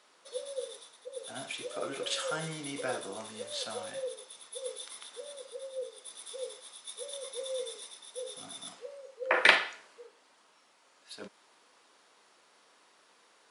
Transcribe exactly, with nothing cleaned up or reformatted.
and actually put a little tiny bevel on the inside. Like that. So